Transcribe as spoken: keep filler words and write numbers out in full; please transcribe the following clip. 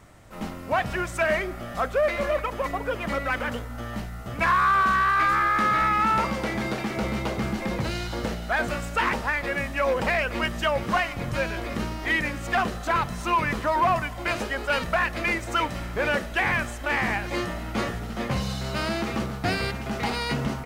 What you say? Now there's a sack hanging in your head with your brains in it. Eating stuffed chop suey, corroded biscuits, and bat knee soup in a gas mask.